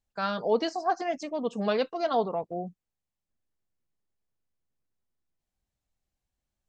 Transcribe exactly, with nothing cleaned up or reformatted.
그러니까 어디서 사진을 찍어도 정말 예쁘게 나오더라고.